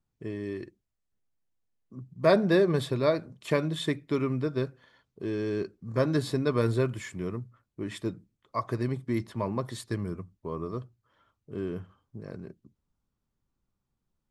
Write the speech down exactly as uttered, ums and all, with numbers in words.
Ee, Ben de mesela kendi sektörümde de e, ben de seninle benzer düşünüyorum. Böyle işte akademik bir eğitim almak istemiyorum bu arada. Ee, Yani